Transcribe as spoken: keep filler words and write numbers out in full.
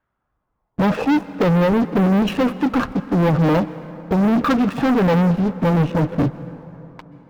Mon fils Daniel se manifeste tout particulière dans l'introduction de la musique dans les chansons.